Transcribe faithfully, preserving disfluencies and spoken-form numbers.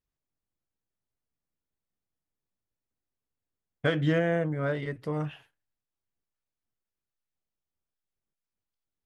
Très bien, Muraille, et toi?